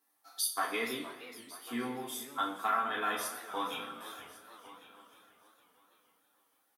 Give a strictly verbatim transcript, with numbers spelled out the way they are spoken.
spaghetti, hummus, and caramelized onions.